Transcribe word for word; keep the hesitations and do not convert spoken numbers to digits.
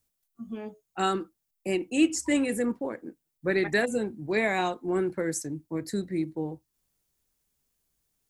Mm-hmm. Um, and each thing is important, but it doesn't wear out one person or two people